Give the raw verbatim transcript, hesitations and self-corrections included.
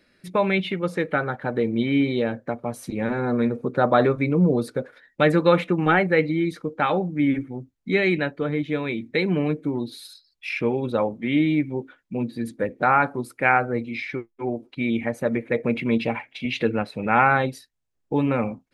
Principalmente você tá na academia, tá passeando, indo pro trabalho ouvindo música. Mas eu gosto mais é de escutar ao vivo. E aí, na tua região aí, tem muitos shows ao vivo, muitos espetáculos, casas de show que recebem frequentemente artistas nacionais, ou não?